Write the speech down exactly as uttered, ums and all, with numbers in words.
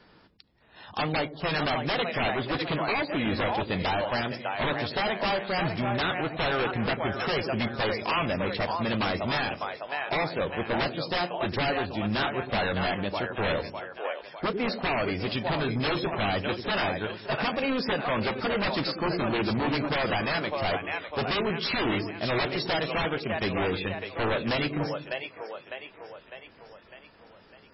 Unlike planar magnetic drivers, which can also use ultra-thin diaphragms, electrostatic diaphragms do not require a conductive trace to be placed on them, which helps minimize mass. Also, with electrostats, the drivers do not require magnets or coils. With these qualities, it should come as no surprise that Sennheiser, a company whose headphones are pretty much exclusively the moving coil dynamic type, that they would choose an electrostatic driver configuration for what many consider